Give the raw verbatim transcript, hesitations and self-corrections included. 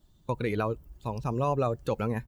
ปกติเราสองสามรอบเราจบแล้วไง